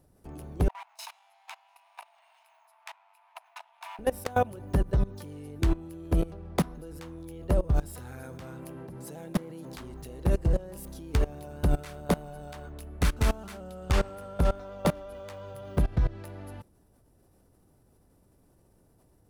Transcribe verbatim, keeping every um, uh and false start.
na samu ta damke ni ba zan yi da wasa ba zan rike ta da gaskiya.